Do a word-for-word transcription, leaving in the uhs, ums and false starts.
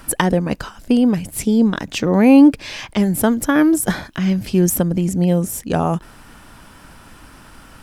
It's either my coffee, my tea, my drink, and sometimes I infuse some of these meals, y'all.